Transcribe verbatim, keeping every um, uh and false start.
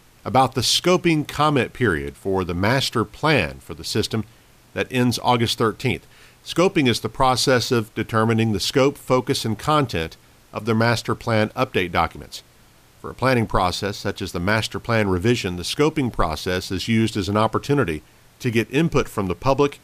about the scoping comment period for the master plan for the system that ends August thirteenth. Scoping is the process of determining the scope, focus, and content of the master plan update documents. For a planning process such as the master plan revision, the scoping process is used as an opportunity to get input from the public